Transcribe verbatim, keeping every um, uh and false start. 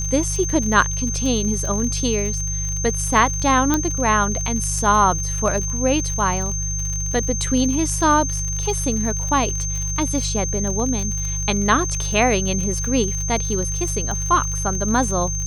this he could not contain his own tears, but sat down on the ground and sobbed for a great while, but between his sobs kissing her quite as if she had been a woman, and not caring in his grief that he was kissing a fox on the muzzle.